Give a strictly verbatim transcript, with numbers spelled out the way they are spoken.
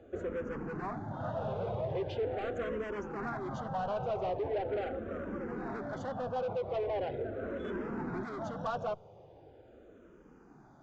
सगळं जमलं ना. एकशे पाच आमदार असताना एकशे बाराचा जादू आकडा कशा प्रकारे ते करणार आहे. म्हणजे एकशे पाच